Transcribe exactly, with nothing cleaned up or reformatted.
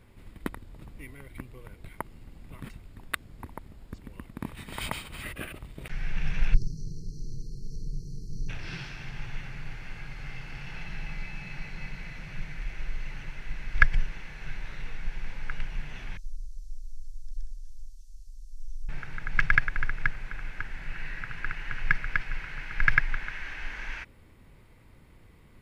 the American bullet, but smaller.